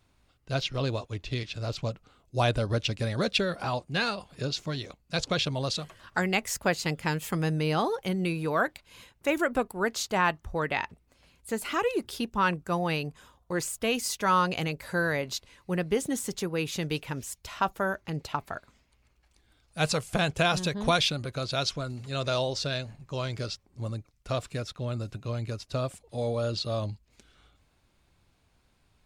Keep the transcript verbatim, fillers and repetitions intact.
That's really what we teach, and that's what Why the Rich Are Getting Richer out now is for you. Next question, Melissa. Our next question comes from Emil in New York. Favorite book, Rich Dad, Poor Dad. It says, how do you keep on going or stay strong and encouraged when a business situation becomes tougher and tougher? That's a fantastic mm-hmm. question, because that's when, you know, the old saying, going gets, when the tough gets going, that the going gets tough. Or as um,